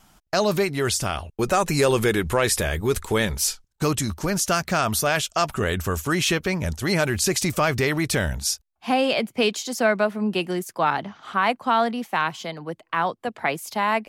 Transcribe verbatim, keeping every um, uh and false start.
Elevate your style without the elevated price tag with Quince. Go to quince.com slash upgrade for free shipping and three sixty-five day returns. Hey, it's Paige DeSorbo from Giggly Squad. High quality fashion without the price tag.